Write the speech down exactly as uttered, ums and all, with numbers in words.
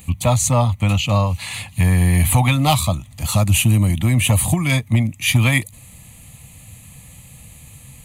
טסה, בין השאר פוגל נחל, אחד השירים הידועים שהפכו למין שירי